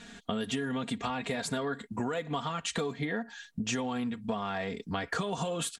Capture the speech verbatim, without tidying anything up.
On the Jittery Monkey Podcast Network, Greg Mahochko here, joined by my co-host,